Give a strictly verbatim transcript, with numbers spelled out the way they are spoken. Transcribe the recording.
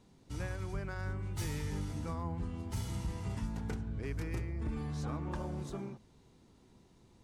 And when I'm dead and gone, maybe some lonesome